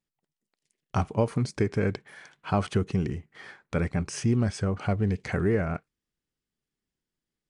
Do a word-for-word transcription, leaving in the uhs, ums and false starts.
I've often stated, half-jokingly, that I can see myself having a career